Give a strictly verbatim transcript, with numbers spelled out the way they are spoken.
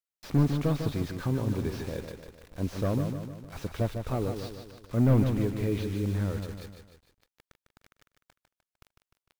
Monstrosities come under this head, and some, as a cleft palate, are known to be occasionally inherited.